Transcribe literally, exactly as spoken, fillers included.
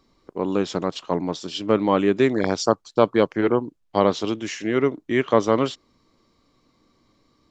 Vallahi sen aç kalmasın. Şimdi ben maliyedeyim ya, hesap kitap yapıyorum. Parasını düşünüyorum. İyi kazanır.